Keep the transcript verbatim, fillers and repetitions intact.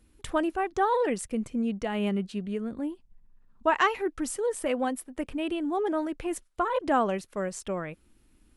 Twenty-five dollars, continued Diana jubilantly. Why, I heard Priscilla say once that the Canadian woman only pays five dollars for a story.